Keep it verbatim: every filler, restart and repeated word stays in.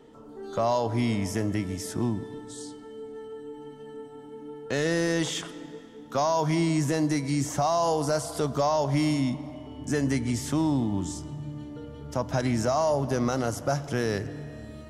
گاهی زندگی سوز. عشق گاهی زندگی ساز است و گاهی زندگی سوز. تا پریزاد من از بحر